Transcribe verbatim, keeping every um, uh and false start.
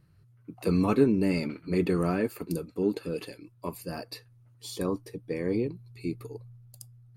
The modern name may derive from the bull totem of that Celtiberian people.